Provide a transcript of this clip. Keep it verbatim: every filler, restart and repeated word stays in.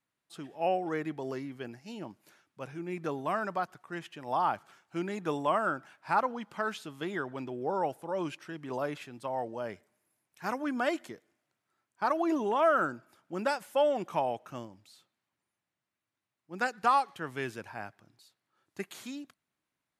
who already believe in him, but who need to learn about the Christian life, who need to learn how do we persevere when the world throws tribulations our way? How do we make it? How do we learn when that phone call comes, when that doctor visit happens, to keep